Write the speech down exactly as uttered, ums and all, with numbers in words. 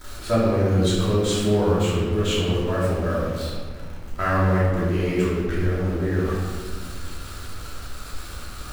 Suddenly those close fours would bristle with rifle barrels. Iron-like brigades would appear in the rear.